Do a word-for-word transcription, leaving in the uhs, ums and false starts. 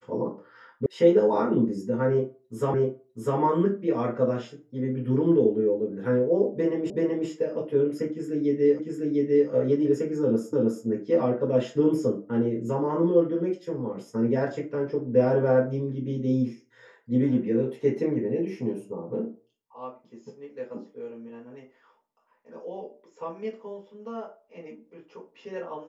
falan. Şey de var mı bizde, hani, za zamanlık bir arkadaşlık gibi bir durum da oluyor olabilir. Hani, o benim benim, işte, atıyorum sekizle yedi sekizle yedi, eee, yedi ile sekiz arası arasındaki arkadaşlığımsın. Hani, zamanımı öldürmek için varsın. Hani, gerçekten çok değer verdiğim gibi değil gibi gibi ya da tüketim gibi. Ne düşünüyorsun abi? Abi kesinlikle katılıyorum yani. Hani yani o samimiyet konusunda yani böyle çok bir şeyler